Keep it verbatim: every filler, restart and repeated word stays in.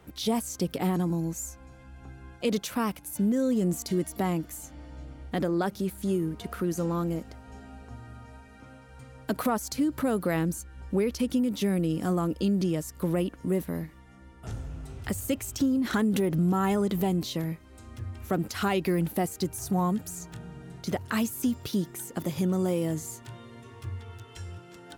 majestic animals. It attracts millions to its banks, and a lucky few to cruise along it. Across two programs, we're taking a journey along India's Great River. A sixteen hundred mile adventure from tiger-infested swamps to the icy peaks of the Himalayas.